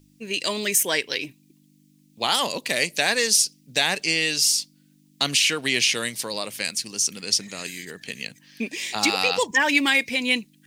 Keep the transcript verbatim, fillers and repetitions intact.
The only slightly. Wow. Okay. That is, that is, I'm sure, reassuring for a lot of fans who listen to this and value your opinion. Do uh, people value my opinion?